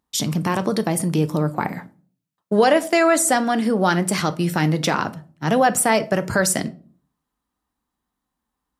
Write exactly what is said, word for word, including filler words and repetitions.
Compatible device and vehicle require. What if there was someone who wanted to help you find a job? Not a website, but a person.